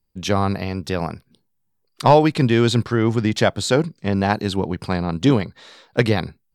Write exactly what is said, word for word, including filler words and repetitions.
John and Dylan. All we can do is improve with each episode, and that is what we plan on doing. Again,